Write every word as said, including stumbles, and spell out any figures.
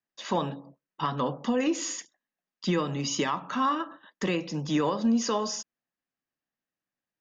Von Panopolis, Dionysiaka, treten Dionysos